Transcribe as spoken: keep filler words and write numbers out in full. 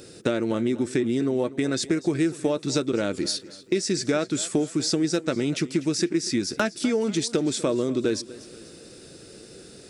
dar um amigo felino ou apenas percorrer fotos adoráveis. Esses gatos fofos são exatamente o que você precisa. Aqui onde estamos falando das